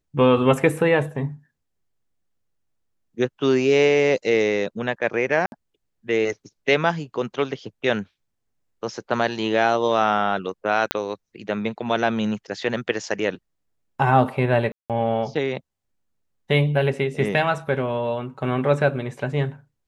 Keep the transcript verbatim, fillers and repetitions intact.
¿Vos, vos qué estudiaste? Yo estudié eh, una carrera de sistemas y control de gestión. Entonces está más ligado a los datos y también como a la administración empresarial. Ah, ok, dale, como... Sí, Sí, dale, sí, eh, sistemas, pero con un roce de administración.